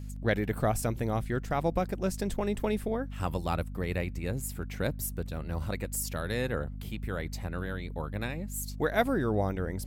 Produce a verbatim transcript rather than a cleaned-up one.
Ready to cross something off your travel bucket list in twenty twenty-four? Have a lot of great ideas for trips, but don't know how to get started or keep your itinerary organized? Wherever you're wandering,